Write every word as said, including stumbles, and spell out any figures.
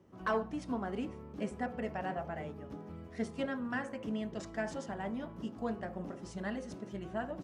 Autismo Madrid está preparada para ello. Gestiona más de quinientos casos al año y cuenta con profesionales especializados